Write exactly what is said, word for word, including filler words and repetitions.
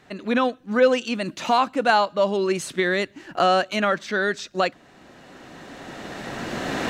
And we don't really even talk about the Holy Spirit uh, in our church like